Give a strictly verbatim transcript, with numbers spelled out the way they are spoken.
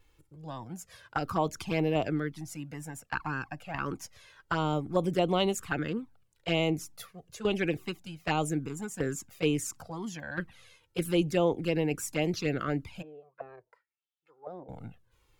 loans uh, called Canada Emergency Business uh, Account. Uh, well, the deadline is coming, and two hundred fifty thousand businesses face closure if they don't get an extension on paying back the loan.